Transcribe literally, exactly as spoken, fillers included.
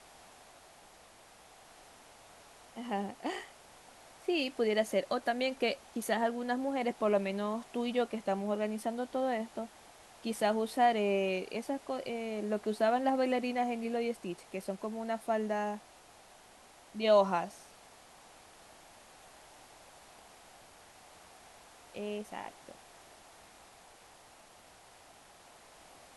Ajá. Sí, pudiera ser. O también que quizás algunas mujeres, por lo menos tú y yo que estamos organizando todo esto, quizás usar eh, esas co- eh, lo que usaban las bailarinas en Lilo y Stitch, que son como una falda de hojas. Exacto.